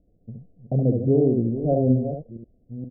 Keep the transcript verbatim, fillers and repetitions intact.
a majority telling